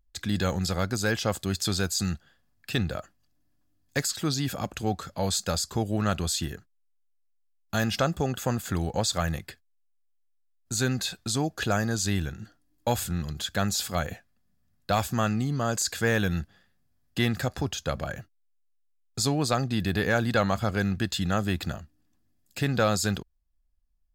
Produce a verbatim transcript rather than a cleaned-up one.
Mitglieder unserer Gesellschaft durchzusetzen: Kinder. Exklusivabdruck aus Das Corona-Dossier. Ein Standpunkt von Flo aus Reinig. Sind so kleine Seelen, offen und ganz frei. Darf man niemals quälen, gehen kaputt dabei. So sang die D D R-Liedermacherin Bettina Wegner. Kinder sind